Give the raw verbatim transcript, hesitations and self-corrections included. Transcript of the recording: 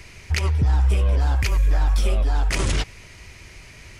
Pick it up, pick it up, pick it up, pick it up.